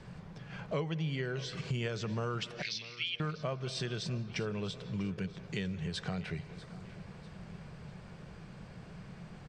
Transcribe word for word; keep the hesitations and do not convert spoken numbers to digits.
Over the years, he has emerged as a leader of the citizen journalist movement in his country.